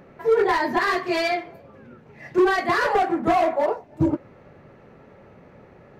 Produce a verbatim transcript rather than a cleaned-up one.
funda zake, tuna jambo tudogo